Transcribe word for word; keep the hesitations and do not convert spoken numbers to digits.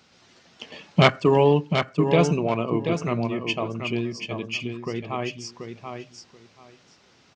After all, after who doesn't want to overcome new challenges and achieve great heights?